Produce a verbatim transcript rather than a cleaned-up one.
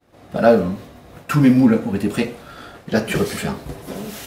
Voilà, euh, tous mes moules là, auraient été prêts. Et là, tu aurais pu faire.